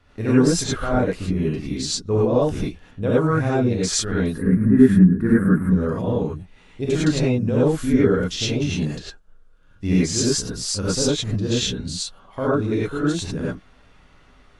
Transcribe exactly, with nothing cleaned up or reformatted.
In aristocratic communities, the wealthy, never having experienced a condition different from their own, entertain no fear of changing it. The existence of such conditions hardly occurs to them.